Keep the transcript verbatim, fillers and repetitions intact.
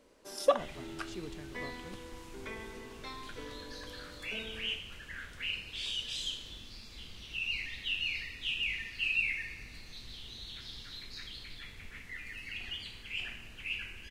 Shut up, she returned abruptly.